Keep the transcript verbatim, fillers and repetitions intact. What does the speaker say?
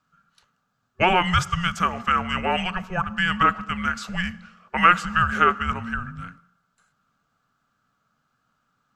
While I missed the Midtown family, and while I'm looking forward to being back with them next week, I'm actually very happy that I'm here today.